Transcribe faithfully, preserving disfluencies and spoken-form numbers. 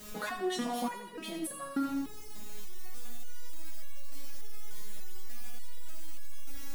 有看过什么华语的片子吗？